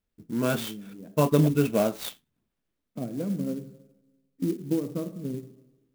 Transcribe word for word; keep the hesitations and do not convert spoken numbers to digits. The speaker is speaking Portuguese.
mas falta muitas bases. Olha, mas boa sorte mesmo.